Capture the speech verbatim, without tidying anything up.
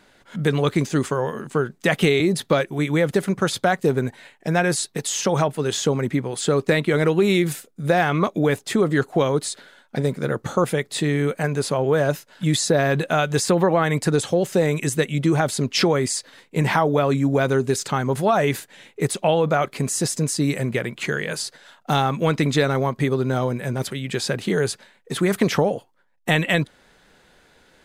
been looking through for for decades, but we, we have different perspective, and and that is, it's so helpful to so many people. So thank you. I'm going to leave them with two of your quotes, I think, that are perfect to end this all with. You said, uh, the silver lining to this whole thing is that you do have some choice in how well you weather this time of life. It's all about consistency and getting curious. Um, one thing, Jen, I want people to know, and, and that's what you just said here, is, is we have control. And, and